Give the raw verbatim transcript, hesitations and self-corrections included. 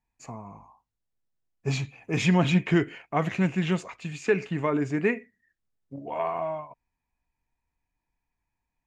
Ça... Et j'- et j'imagine que avec l'intelligence artificielle qui va les aider, waouh!